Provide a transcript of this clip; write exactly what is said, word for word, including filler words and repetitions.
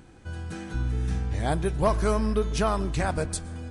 And it welcomed John Cabot